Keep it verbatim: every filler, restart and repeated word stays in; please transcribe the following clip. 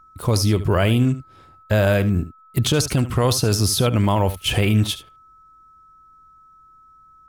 because your brain, um, it just can process a certain amount of change